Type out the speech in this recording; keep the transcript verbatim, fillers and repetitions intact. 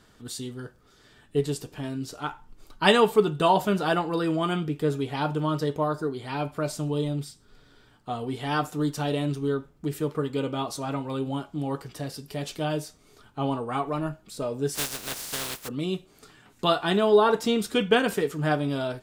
receiver. It just depends. I I know for the Dolphins, I don't really want him because we have Devontae Parker, we have Preston Williams, uh, we have three tight ends we're we feel pretty good about. So I don't really want more contested catch guys. I want a route runner. So this isn't necessarily for me. But I know a lot of teams could benefit from having a